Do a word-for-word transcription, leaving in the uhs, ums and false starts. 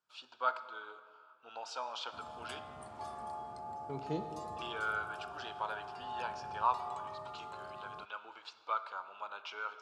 feedback de mon ancien chef de projet. Ok. Et euh, bah, du coup, j'avais parlé avec lui hier, et cetera, pour lui expliquer qu'il avait donné un mauvais feedback à mon manager,